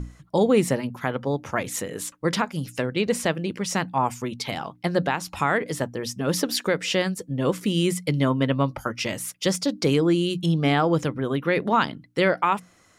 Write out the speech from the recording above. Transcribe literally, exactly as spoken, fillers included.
always at incredible prices. We're talking thirty to seventy percent off retail. And the best part is that there's no subscriptions, no fees, and no minimum purchase. Just a daily email with a really great wine. They're off